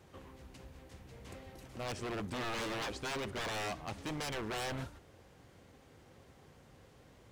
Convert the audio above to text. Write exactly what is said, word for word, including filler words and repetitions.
Nice little deal watch there. We've got a, a thin man of ram